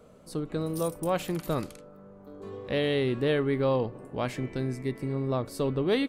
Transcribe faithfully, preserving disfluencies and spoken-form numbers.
so we can unlock Washington. Hey, there we go. Washington is getting unlocked. So the way you